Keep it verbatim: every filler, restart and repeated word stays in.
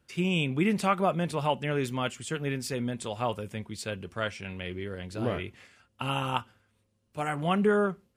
teen. We didn't talk about mental health nearly as much. We certainly didn't say mental health. I think we said depression maybe or anxiety. Right. Uh, but I wonder